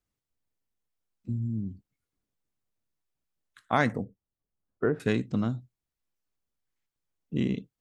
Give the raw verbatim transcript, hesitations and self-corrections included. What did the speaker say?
Hum. Ah, então, perfeito, né? E